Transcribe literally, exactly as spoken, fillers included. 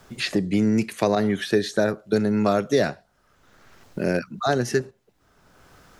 işte binlik falan yükselişler dönemi vardı ya. Ee, maalesef